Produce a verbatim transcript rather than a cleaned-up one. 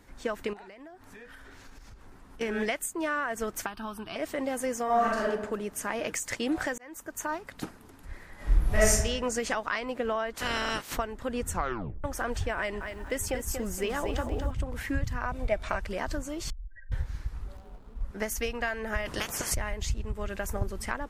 hier auf dem Gelände. Im letzten Jahr, also zweitausendelf in der Saison, hat dann die Polizei extrem Präsenz gezeigt, weswegen sich auch einige Leute von Polizeiamt hier ein, ein bisschen zu sehr unter Beobachtung gefühlt haben. Der Park leerte sich, weswegen dann halt letztes Jahr entschieden wurde, dass noch ein sozialer